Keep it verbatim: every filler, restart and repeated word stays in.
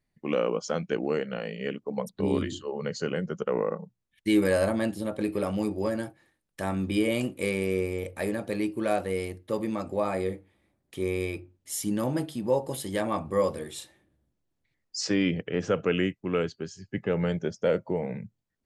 película bastante buena y él como actor Sí, hizo un excelente trabajo. sí, verdaderamente es una película muy buena. También eh, hay una película de Tobey Maguire que, si no me equivoco, se llama Brothers. Sí, esa película específicamente está con